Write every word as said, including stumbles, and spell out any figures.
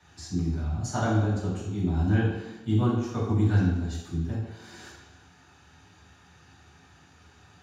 있습니다. 사람간 저축이 만을 이번 주가 고비가 아닌가 싶은데